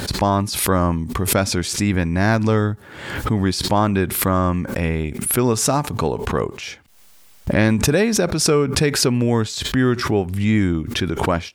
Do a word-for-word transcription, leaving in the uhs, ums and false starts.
response from Professor Stephen Nadler, who responded from a philosophical approach. And today's episode takes a more spiritual view to the question.